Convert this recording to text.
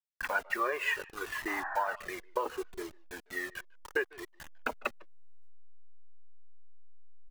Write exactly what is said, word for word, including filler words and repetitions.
Graduation received widely positive reviews from critics.